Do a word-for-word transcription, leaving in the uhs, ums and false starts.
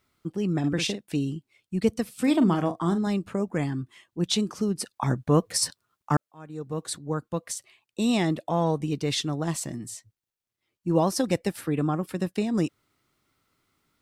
monthly membership fee, you get the Freedom Model online program, which includes our books, our audiobooks, workbooks, and all the additional lessons. You also get the Freedom Model for the family,